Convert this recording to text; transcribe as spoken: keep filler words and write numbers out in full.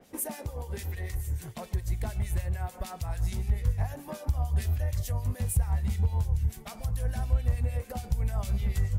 C'est mon réflexe, en que tu cabisais n'a pas badiner. Un moment réflexion, mais ça lit bon. Pas de la monnaie, n'est qu'un bounanier.